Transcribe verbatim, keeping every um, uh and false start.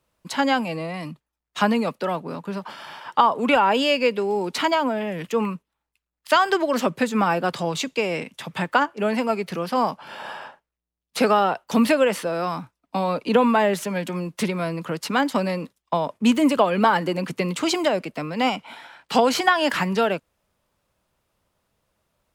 찬양에는 반응이 없더라고요. 그래서 아 우리 아이에게도 찬양을 좀 사운드북으로 접해주면 아이가 더 쉽게 접할까? 이런 생각이 들어서 제가 검색을 했어요. 어, 이런 말씀을 좀 드리면 그렇지만 저는 어, 믿은 지가 얼마 안 되는 그때는 초심자였기 때문에 더 신앙이 간절했고